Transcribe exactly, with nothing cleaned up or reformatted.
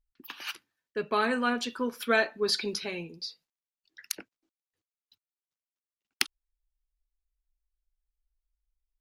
The biological threat was contained.